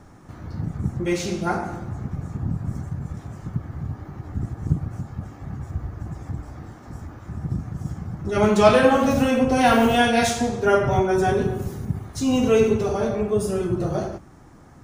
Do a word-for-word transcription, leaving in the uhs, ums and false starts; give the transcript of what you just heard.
বেশিরভাগ যেমন জলের মধ্যে দ্রবীভূত হয় অ্যামোনিয়া গ্যাস খুব দ্রব্য আমরা জানি, চিনি দ্রবীভূত হয়, গ্লুকোজ দ্রবীভূত হয়।